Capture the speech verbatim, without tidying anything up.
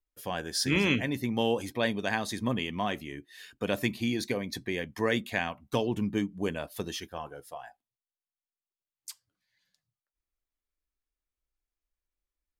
this season. Mm. Anything more, he's playing with the house's money, in my view. But I think he is going to be a breakout Golden Boot winner for the Chicago Fire.